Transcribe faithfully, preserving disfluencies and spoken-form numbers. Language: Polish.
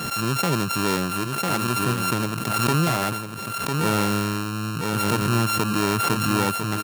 Wyrzucają nam się zająć, wyrzucają, wyrzucają, nawet tak wspomniałaś. Ostatnio sobie chodziła